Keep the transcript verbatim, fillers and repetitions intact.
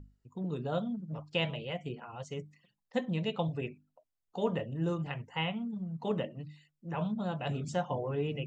của người lớn, bậc cha mẹ thì họ sẽ thích những cái công việc cố định, lương hàng tháng cố định, đóng ờ, bảo hiểm xã hội này